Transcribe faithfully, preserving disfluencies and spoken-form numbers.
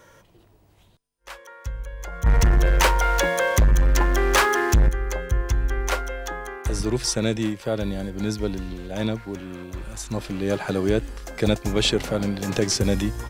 الظروف السنة دي فعلا يعني بالنسبة للعنب والأصناف اللي هي الحلويات كانت مبشر فعلا للإنتاج السنة دي.